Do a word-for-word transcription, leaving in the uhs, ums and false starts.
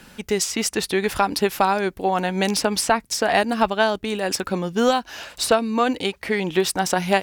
i det sidste stykke frem til Farøbroerne, men som sagt, så er den havarerede bil altså kommet videre, så mon ikke køen løsner sig her